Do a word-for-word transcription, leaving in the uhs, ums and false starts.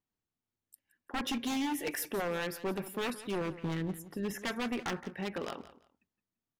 Portuguese explorers were the first Europeans to discover the archipelago.